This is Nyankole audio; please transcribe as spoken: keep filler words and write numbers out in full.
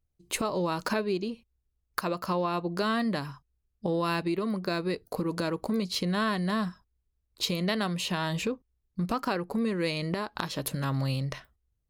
Chwa owa kabiri Kabaka wa Buganda owaabire omugabe kuruga rukumi kinaana kyenda na mushanju mpaka rukumi rwenda ashatu na mwenda.